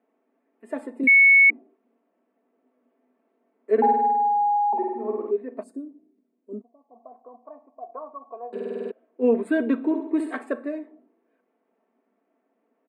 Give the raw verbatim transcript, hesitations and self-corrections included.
Et ça, c'était autorisé parce qu'on ne peut pas comprendre qu'un principal dans un collège où vous êtes de cours puisse accepter